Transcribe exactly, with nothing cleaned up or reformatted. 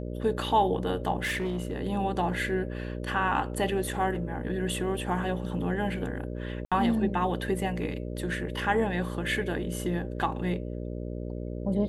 会靠我的导师一些，因为我导师他在这个圈里面，尤其是学术圈，还有很多认识的人，然后也会把我推荐给就是他认为合适的一些岗位。我觉得